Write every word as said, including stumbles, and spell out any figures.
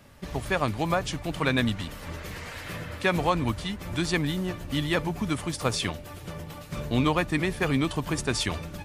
pour faire un gros match contre la Namibie. Cameron Woki, deuxième ligne, il y a beaucoup de frustration. On aurait aimé faire une autre prestation.